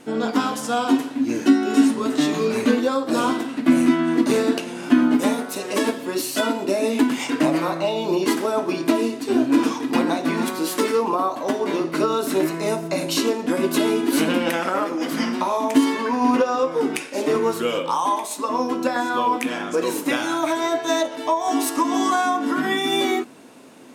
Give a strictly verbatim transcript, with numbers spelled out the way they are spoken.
On the outside, yeah, this is what you leave in your life. Yeah, back to every Sunday at my Amy's where we ate. When I used to steal my older cousin's F-Action Bray tapes. And it was all screwed up, and it was all slowed down, slow down but slow it still down. had that old school Al Green.